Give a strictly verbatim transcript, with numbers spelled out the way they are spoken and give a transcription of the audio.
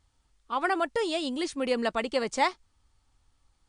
அவன மட்டும் ஏன் இங்கிலீஷ் மீடியம்ல படிக்க வச்ச?